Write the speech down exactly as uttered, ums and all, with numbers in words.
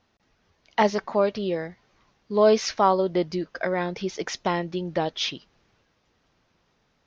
As a courtier, Lois followed the Duke around his expanding duchy.